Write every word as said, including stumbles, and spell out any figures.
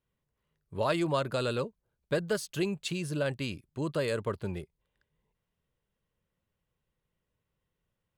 వాయుమార్గాలలో పెద్ద string cheese లాంటి పూత ఏర్పడుతుంది.